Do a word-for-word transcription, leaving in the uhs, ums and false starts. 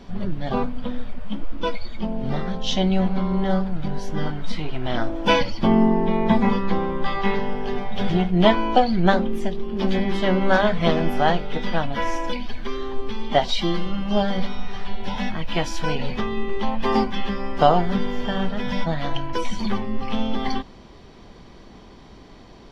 Now, much in your nose, none to your mouth. You never melted into my hands like you promised that you would. I guess we both had a plan.